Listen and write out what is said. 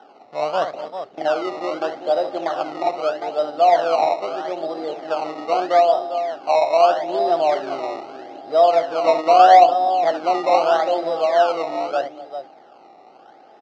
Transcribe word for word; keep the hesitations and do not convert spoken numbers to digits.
نوید مشترک محمد رسول الله آقای جمهوری اسلامی را آغاز می نماییم. یا رسول الله صلی الله علیه و آله و